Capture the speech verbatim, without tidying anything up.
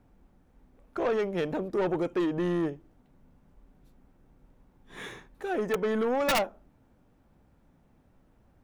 ก็ยังเห็นทำตัวปกติดีใครจะไปรู้ล่ะ